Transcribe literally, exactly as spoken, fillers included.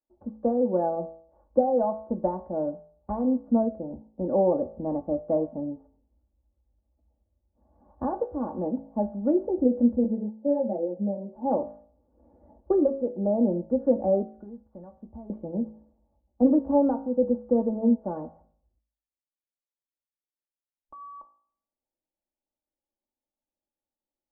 To stay well, stay off tobacco and smoking in all its manifestations. Our department has recently completed a survey of men's health. We looked at men in different age groups and occupations, and we came up with a disturbing insight.